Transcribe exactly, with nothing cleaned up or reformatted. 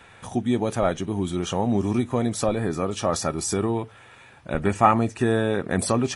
خوبیه با توجه به حضور شما مروری کنیم سال هزار و چهارصد و سه رو. بفرمایید که امسال رو